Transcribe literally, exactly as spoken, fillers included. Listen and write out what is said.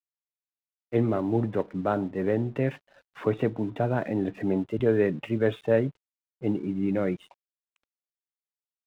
Emma Murdoch Van Deventer fue sepultada en el cementerio de Riverside, en Illinois.